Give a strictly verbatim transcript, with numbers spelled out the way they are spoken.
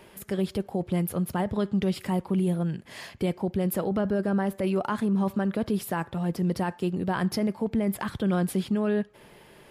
Gerichte Koblenz und Zweibrücken durchkalkulieren. Der Koblenzer Oberbürgermeister Joachim Hoffmann-Göttich sagte heute Mittag gegenüber Antenne Koblenz achtundneunzig null: